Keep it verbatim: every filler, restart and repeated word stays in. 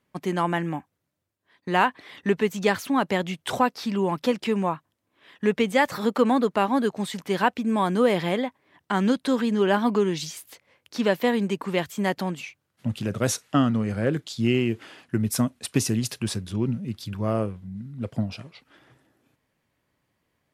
normalement. Là, le petit garçon a perdu trois kilos en quelques mois. Le pédiatre recommande aux parents de consulter rapidement un O R L, un otorhinolaryngologiste, qui va faire une découverte inattendue. Donc il adresse à un O R L qui est le médecin spécialiste de cette zone et qui doit la prendre en charge.